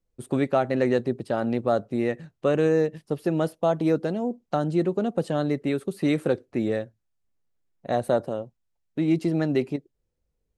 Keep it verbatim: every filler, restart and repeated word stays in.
उसको भी काटने लग जाती है, पहचान नहीं पाती है। पर सबसे मस्त पार्ट ये होता है ना, वो तांजीरो को ना पहचान लेती है, उसको सेफ रखती है। ऐसा था, तो ये चीज मैंने देखी।